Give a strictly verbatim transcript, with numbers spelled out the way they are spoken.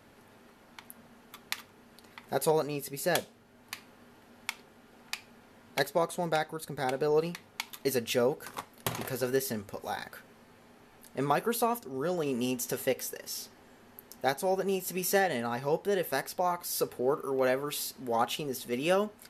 That's all that needs to be said. Xbox One backwards compatibility is a joke because of this input lag. And Microsoft really needs to fix this. That's all that needs to be said, and I hope that if Xbox support or whatever's watching this video